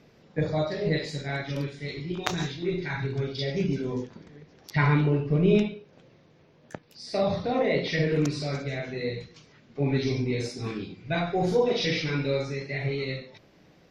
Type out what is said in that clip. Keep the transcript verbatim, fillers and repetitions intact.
به خاطر حفظ برجام فعلی ما مجبوریم تحریم‌های جدیدی رو تحمل کنیم. ساختار چهلمین سالگرد قوم جمهوری اسلامی و افق چشمانداز دهه